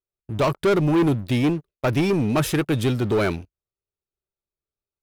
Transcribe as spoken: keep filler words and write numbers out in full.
doctor معین الدین قدیم مشرق جلد دوئم